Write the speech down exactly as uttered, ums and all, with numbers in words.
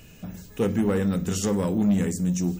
To je bila jedna država, unija između